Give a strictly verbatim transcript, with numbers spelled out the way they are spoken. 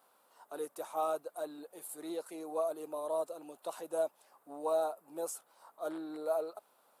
الاتحاد الإفريقي والإمارات المتحدة ومصر.